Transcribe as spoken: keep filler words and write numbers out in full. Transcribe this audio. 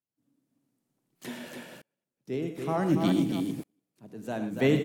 Dale Carnegie hat in seinem Welt